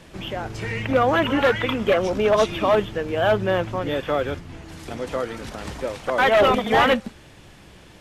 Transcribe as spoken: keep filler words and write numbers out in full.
Shot. Yo, I want to do that thing again when we all charge them. Yo, that was mad fun. Yeah, charge us. And we're charging this time. Let's go. Charge. Yo, you want to?